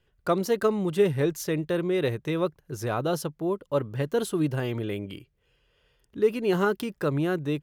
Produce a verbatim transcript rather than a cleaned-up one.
कम से कम मुझे health centre में रहते वक्त ज़्यादा सपोर्ट और बेहतर सुविधाएँ मिलेंगी। लेकिन यहाँ की कमियाँ देख